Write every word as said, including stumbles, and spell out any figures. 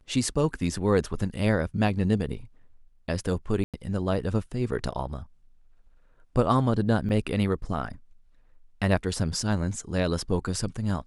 She spoke these words with an air of magnanimity, as though putting it in the light of a favor to Alma. But Alma did not make any reply, and after some silence Layla spoke of something else.